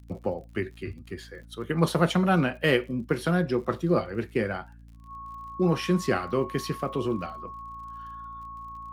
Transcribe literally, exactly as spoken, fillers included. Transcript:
Un po' perché, in che senso? Perché Mostafa Chamran è un personaggio particolare perché era uno scienziato che si è fatto soldato.